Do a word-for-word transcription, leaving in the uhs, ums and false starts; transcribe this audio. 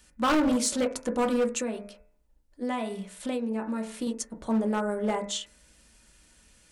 Finally slipped the body of Drake, lay flaming at my feet upon the narrow ledge.